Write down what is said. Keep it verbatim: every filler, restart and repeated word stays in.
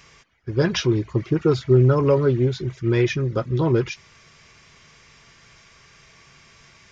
Eventually, computers will no longer use information but knowledge